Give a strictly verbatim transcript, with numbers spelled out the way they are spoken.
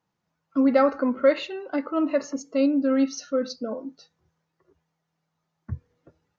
Without compression, I couldn't have sustained the riff's first note.